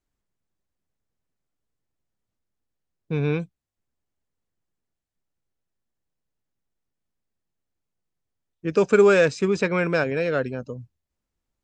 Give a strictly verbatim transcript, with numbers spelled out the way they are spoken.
हम्म। ये तो फिर वो एसयूवी सेगमेंट में आ गई ना ये गाड़ियां तो।